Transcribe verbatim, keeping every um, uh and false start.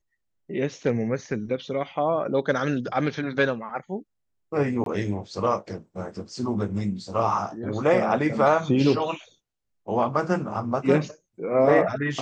يس الممثل ده بصراحه لو كان عامل عامل فيلم فينوم، عارفه؟ ايوه ايوه، بصراحه كان تمثيله جميل بصراحه، يس ولايق عليه، فاهم تمثيله. الشغل. هو عامه عامه يس لايق آه عليه